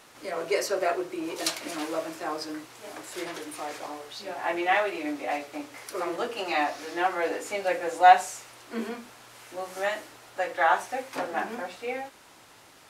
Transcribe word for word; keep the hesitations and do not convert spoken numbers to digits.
you know, again, so that would be, you know, eleven thousand three hundred and five dollars. Yeah, I mean, I would even be, I think, from looking at the number, that seems like there's less mm-hmm. movement, like drastic from that mm-hmm. first year.